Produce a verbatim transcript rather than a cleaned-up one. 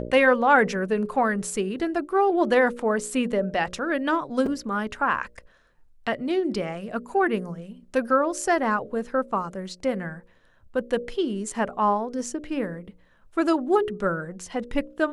They are larger than corn seed, and the girl will therefore see them better and not lose my track." At noonday, accordingly, the girl set out with her father's dinner, but the peas had all disappeared, for the wood birds had picked them